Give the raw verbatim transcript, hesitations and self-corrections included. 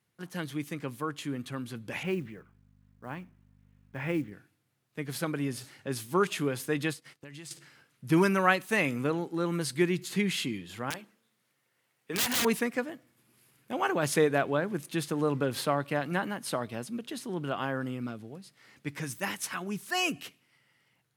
A lot of times we think of virtue in terms of behavior, right? Behavior. Think of somebody as, as virtuous. They just, they're just doing the right thing. Little, little Miss Goody Two-Shoes, right? Isn't that how we think of it? Now, why do I say it that way with just a little bit of sarcasm? Not, not sarcasm, but just a little bit of irony in my voice. Because that's how we think.